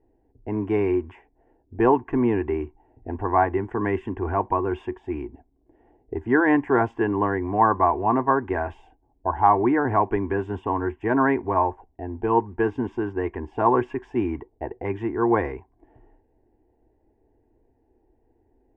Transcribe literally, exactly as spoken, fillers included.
engage, build community, and provide information to help others succeed. If you're interested in learning more about one of our guests or how we are helping business owners generate wealth and build businesses they can sell or succeed at Exit Your Way,